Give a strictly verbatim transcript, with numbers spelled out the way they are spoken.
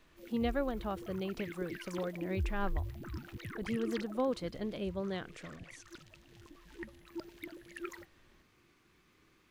He never went off the native routes of ordinary travel, but he was a devoted and able naturalist.